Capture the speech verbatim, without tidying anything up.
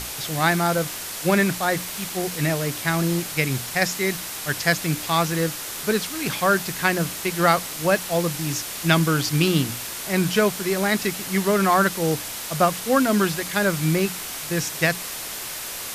This will rhyme out of one in five people in L A County getting tested are testing positive, but it's really hard to kind of figure out what all of these numbers mean. And Joe, for The Atlantic, you wrote an article about four numbers that kind of make this death